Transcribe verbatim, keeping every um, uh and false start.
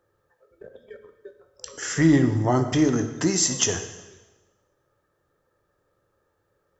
фильм вампиры тысяча